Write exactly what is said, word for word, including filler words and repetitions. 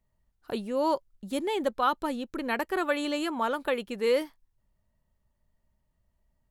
ஐயோ, என்ன இந்த பாப்பா இப்படி நடக்கிற வழியிலேயே மலம் கழிக்குது?